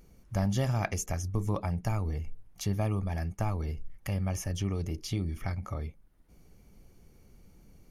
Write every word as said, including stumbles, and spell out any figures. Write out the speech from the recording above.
Danĝera estas bovo antaŭe, ĉevalo malantaŭe kaj malsaĝulo de ĉiuj flankoj.